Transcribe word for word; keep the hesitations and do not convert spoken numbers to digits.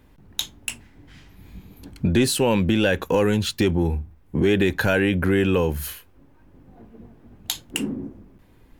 Dis one be like orange table wey dey carry grey love.